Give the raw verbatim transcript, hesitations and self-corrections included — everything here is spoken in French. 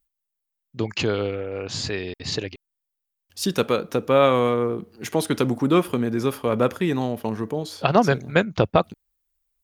Donc heu, c'est c'est la ga Si, tu as pas tu as pas, heu, je pense que tu as beaucoup d'offres, mais des offres à bas prix, non? Enfin, je pense, Ah non, c'est même même tu as pas